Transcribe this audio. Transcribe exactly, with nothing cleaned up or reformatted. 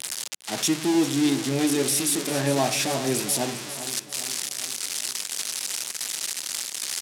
A título de, de um exercício para relaxar mesmo, sabe?